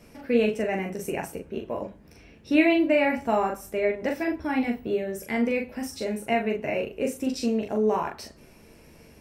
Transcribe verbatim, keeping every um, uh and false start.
creative and enthusiastic people. Hearing their thoughts, their different point of views, and their questions every day is teaching me a lot.